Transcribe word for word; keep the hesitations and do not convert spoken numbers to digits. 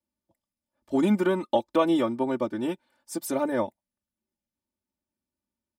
본인들은 억 단위 연봉을 받으니 씁쓸하네요.